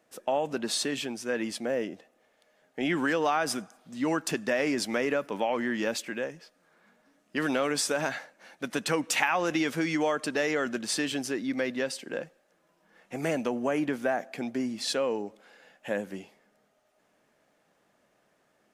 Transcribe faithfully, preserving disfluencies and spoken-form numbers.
with all the decisions that he's made. And you realize that your today is made up of all your yesterdays? You ever notice that? That the totality of who you are today are the decisions that you made yesterday? And man, the weight of that can be so heavy.